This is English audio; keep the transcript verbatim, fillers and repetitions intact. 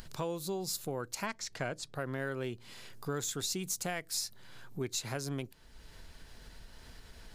proposals for tax cuts, primarily gross receipts tax, which hasn't been